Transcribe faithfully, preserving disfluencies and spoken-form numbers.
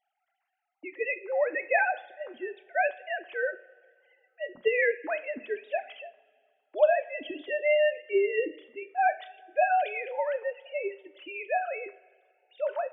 You can ignore the gaps and just press enter, and there's my intersection. What I'm interested in is the x value, or in this case, the t value. So my